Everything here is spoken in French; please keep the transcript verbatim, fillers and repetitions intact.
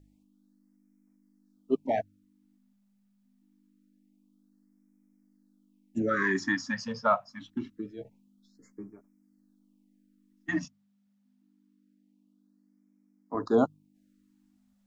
Ouais, ouais, c'est c'est- c'est ça, c'est ce que je peux dire. C'est ce que je peux dire. Ok.